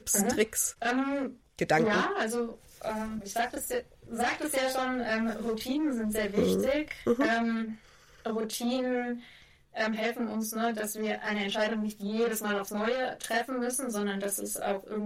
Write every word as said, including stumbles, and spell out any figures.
Tipps, mhm. Tricks, ähm, Gedanken? Ja, also ähm, ich sagte es, sagte es ja schon, ähm, Routinen sind sehr wichtig. Mhm. Ähm, Routinen ähm, helfen uns, ne, dass wir eine Entscheidung nicht jedes Mal aufs Neue treffen müssen, sondern dass es auch irgendwie